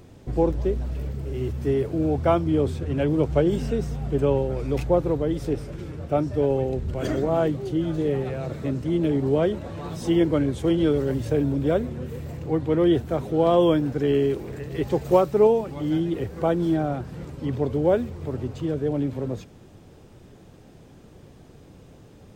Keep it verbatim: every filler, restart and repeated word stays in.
Deporte, este, hubo cambios en algunos países, pero los cuatro países, tanto Paraguay, Chile, Argentina y Uruguay, siguen con el sueño de organizar el Mundial. Hoy por hoy está jugado entre estos cuatro y España y Portugal, porque Chile tenemos la información.